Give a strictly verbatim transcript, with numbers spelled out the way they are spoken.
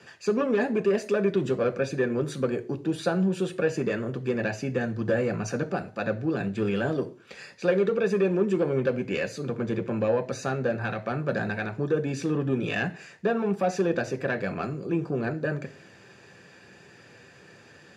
Sebelumnya, B T S telah ditunjuk oleh Presiden Moon sebagai utusan khusus Presiden untuk generasi dan budaya masa depan pada bulan Juli lalu. Selain itu, Presiden Moon juga meminta B T S untuk menjadi pembawa pesan dan harapan pada anak-anak muda di seluruh dunia dan memfasilitasi keragaman, lingkungan, dan